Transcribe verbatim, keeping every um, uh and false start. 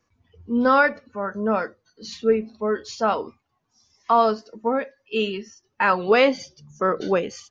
North for north, south for south, east for east, and west for west.